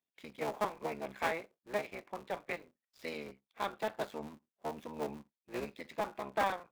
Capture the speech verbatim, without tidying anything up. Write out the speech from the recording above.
ที่เกี่ยวข้องด้วยเงื่อนไขและเหตุผลจำเป็น สี่ห้ามจัดประชุมโฮมชุมนุมหรือกิจกรรมต่างๆ